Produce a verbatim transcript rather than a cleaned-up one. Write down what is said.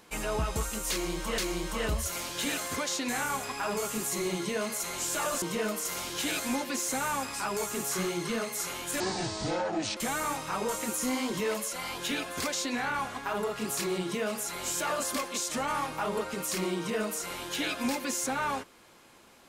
You know I will continue, keep pushing out, I will continue, so keep moving sound, I will continue, till the bottles count, I will continue, keep pushing out, I will continue, so smoking strong, I will continue, keep moving sound.